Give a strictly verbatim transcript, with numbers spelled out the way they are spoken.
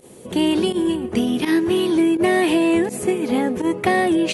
के लिए तेरा मिलना है उस रब का